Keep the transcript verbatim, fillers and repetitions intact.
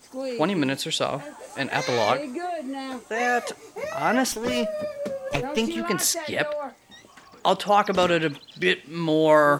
twenty minutes or so, an epilogue that, honestly, I think you can skip. I'll talk about it a bit more